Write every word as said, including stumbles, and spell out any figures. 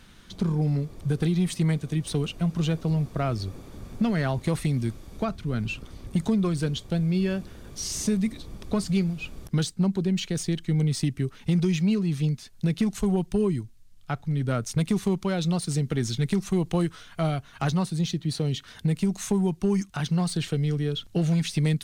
Este rumo de atrair investimento, atrair pessoas, é um projeto a longo prazo. Não é algo que ao fim de quatro anos e com dois anos de pandemia se conseguimos. Mas não podemos esquecer que o município, em dois mil e vinte, naquilo que foi o apoio à comunidade, naquilo que foi o apoio às nossas empresas, naquilo que foi o apoio uh, às nossas instituições, naquilo que foi o apoio às nossas famílias, houve um investimento